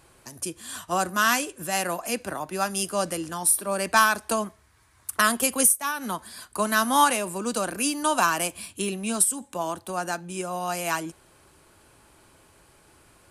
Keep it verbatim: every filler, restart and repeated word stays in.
ormai vero e proprio amico del nostro reparto. Anche quest'anno con amore ho voluto rinnovare il mio supporto ad A B O e agli